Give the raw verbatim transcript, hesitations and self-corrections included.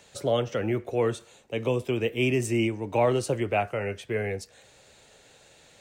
Just launched our new course that goes through the A to Z, regardless of your background or experience.